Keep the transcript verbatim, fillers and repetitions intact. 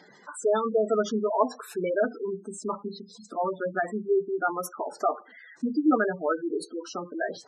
sehr und der ist aber schon so ausgeflattert und das macht mich richtig traurig, weil ich weiß nicht, wie ich ihn damals gekauft habe. Muss ich mal meine Haul-Videos durchschauen vielleicht.